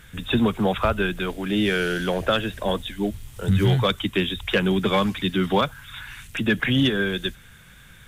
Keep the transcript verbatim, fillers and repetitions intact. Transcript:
L'habitude, moi et mon frère, de, de rouler euh, longtemps juste en duo. Un mm-hmm. duo rock qui était juste piano, drum, puis les deux voix. Puis depuis, euh, depuis